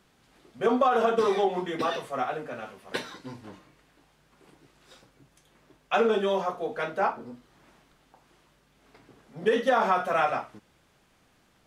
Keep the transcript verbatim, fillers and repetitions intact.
memba hadoro go munde ma to fara alin kana to fara alga nyo hako kanta mbeja hatarala